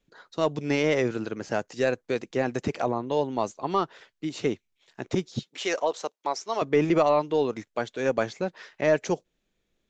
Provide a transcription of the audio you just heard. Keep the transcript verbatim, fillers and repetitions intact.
Sonra bu neye evrilir mesela? Ticaret böyle genelde tek alanda olmaz ama bir şey, yani tek bir şey alıp satmazsın ama belli bir alanda olur, ilk başta öyle başlar. Eğer çok